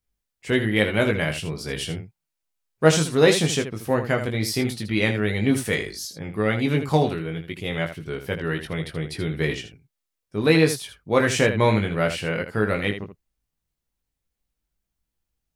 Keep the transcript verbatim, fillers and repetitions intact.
trigger yet another nationalization, Russia's relationship with foreign companies seems to be entering a new phase and growing even colder than it became after the February twenty twenty-two invasion. The latest watershed moment in Russia occurred on April